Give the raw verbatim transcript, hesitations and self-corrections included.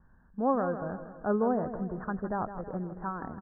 Moreover, a lawyer can be hunted up at any time.